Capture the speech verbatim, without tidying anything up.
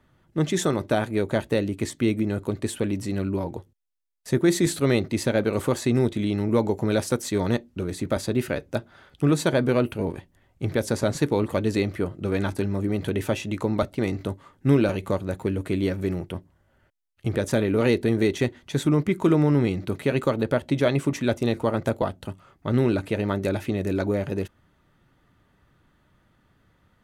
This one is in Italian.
Non ci sono targhe o cartelli che spieghino e contestualizzino il luogo. Se questi strumenti sarebbero forse inutili in un luogo come la stazione, dove si passa di fretta, non lo sarebbero altrove. In piazza San Sepolcro, ad esempio, dove è nato il movimento dei fasci di combattimento, nulla ricorda quello che lì è avvenuto. In piazzale Loreto, invece, c'è solo un piccolo monumento che ricorda i partigiani fucilati nel quarantaquattro, ma nulla che rimandi alla fine della guerra e del